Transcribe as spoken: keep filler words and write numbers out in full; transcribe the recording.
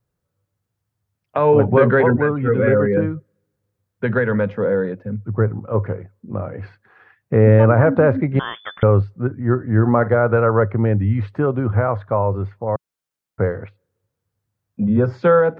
Oh, like the greater metro you area. To? The greater metro area, Tim. The greater. Okay, nice. And I have to ask again because you're you're my guy that I recommend. Do you still do house calls as far as repairs? Yes, sir. At